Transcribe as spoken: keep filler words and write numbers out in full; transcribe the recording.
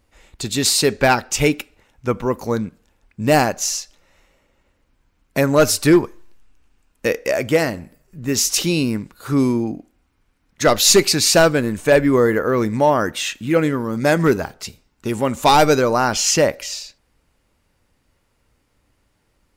to just sit back, take the Brooklyn Nets, and let's do it. Again, this team who dropped six or seven in February to early March, you don't even remember that team. They've won five of their last six.